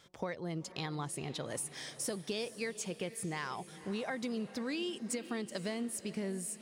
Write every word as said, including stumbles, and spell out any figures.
Portland, and Los Angeles. So get your tickets now. We are doing three different events because